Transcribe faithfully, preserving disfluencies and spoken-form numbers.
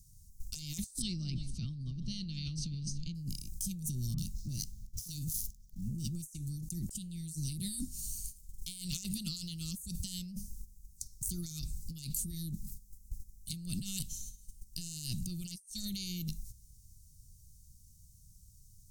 I actually, like, fell in love with it, and I also was, and it came with a lot, but, so, let's see, we're thirteen years later, and I've been on and off with them throughout my career and whatnot, uh, but when I started